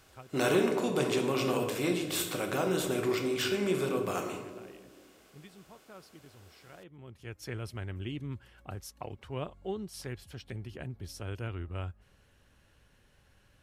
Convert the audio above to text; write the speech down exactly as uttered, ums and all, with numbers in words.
Na rynku będzie można odwiedzić stragany z najróżniejszymi wyrobami. In diesem Podcast geht es um Schreiben und ich erzähle aus meinem Leben als Autor und selbstverständlich ein bisschen darüber,